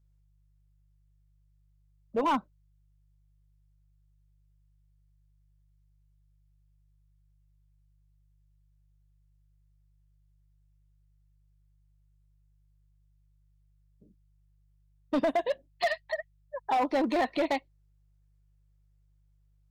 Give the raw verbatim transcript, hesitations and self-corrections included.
Đúng không? Ok ok ok.